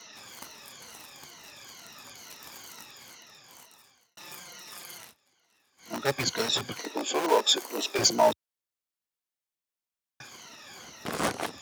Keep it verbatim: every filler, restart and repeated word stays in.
Non capisco adesso perché con solo Vox lo Space Mouse